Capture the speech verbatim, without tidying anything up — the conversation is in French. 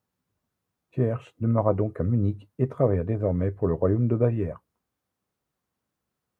Thiersch demeura donc à Munich et travailla désormais pour le royaume de Bavière.